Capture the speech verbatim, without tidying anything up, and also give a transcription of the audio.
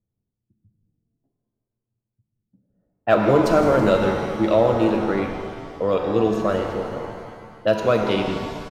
At one time or another, we all need a great or a little financial help. That's why David